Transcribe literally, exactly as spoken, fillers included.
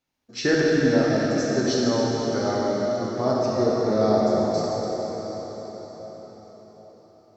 Cierpi na artystyczną apatię,